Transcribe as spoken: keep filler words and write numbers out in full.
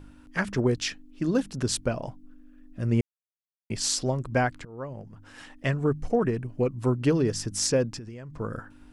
after which he lifted the spell, and the enemy slunk back to Rome and reported what Virgilius had said to the emperor.